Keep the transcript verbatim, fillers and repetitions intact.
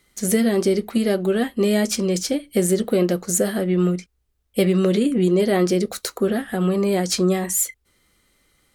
z'erangi erikwiragura n'eya kinekye ezirikwenda kuza aha bimuri. Ebimuri biine erangi erikutukura hamwe n'eya kinyaatsi.